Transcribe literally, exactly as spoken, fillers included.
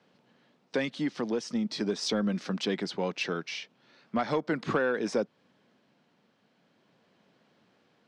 Thank you for listening to this sermon from Jacobs Well Church. My hope and prayer is that